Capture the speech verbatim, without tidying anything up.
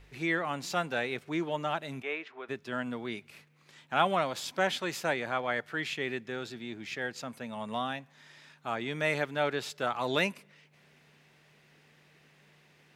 here on Sunday if we will not engage with it during the week. And I want to especially tell you how I appreciated those of you who shared something online. Uh, you may have noticed uh, a link